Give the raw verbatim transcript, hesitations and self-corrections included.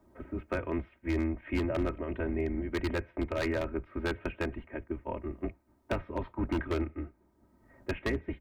Das ist bei uns wie in vielen anderen Unternehmen über die letzten drei Jahre zur Selbstverständlichkeit geworden. Und das aus guten Gründen. Da stellt sich